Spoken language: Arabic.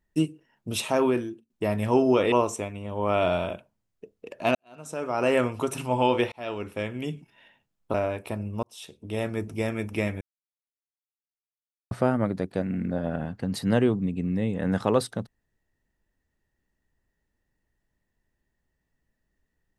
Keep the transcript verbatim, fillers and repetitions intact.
مش حاول يعني، هو ايه خلاص يعني هو انا انا صعب عليا من كتر ما هو بيحاول، فاهمني؟ فكان ماتش جامد جامد جامد. فاهمك، ده كان آه، كان سيناريو ابن جنية يعني، خلاص كانت.